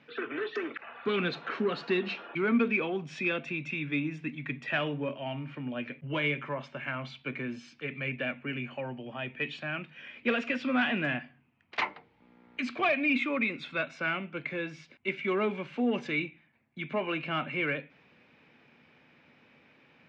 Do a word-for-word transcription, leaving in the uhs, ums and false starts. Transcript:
This is missing. Bonus crustage. You remember the old C R T T Vs that you could tell were on from like way across the house because it made that really horrible high-pitched sound? Yeah, let's get some of that in there. It's quite a niche audience for that sound because if you're over forty, you probably can't hear it.